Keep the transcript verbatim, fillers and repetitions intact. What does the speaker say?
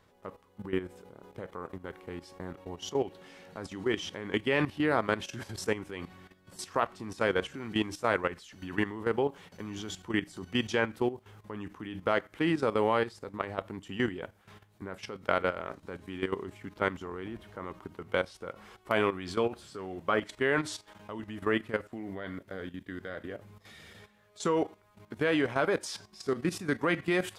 up with uh, pepper in that case, and or salt, as you wish. And again, here I managed to do the same thing. It's trapped inside. That shouldn't be inside, right? It should be removable, and you just put it. So be gentle when you put it back, please. Otherwise, that might happen to you, yeah. And I've shot that uh, that video a few times already to come up with the best uh, final results. So by experience, I would be very careful when uh, you do that, yeah. So there you have it. So this is a great gift